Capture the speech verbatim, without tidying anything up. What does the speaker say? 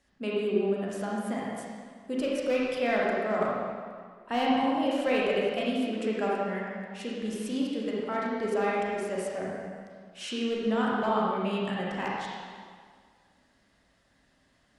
maybe a woman of some sense, who takes great care of the borough. I am only afraid that if any future governor should be seized with an ardent desire to possess her, she would not long remain unattached.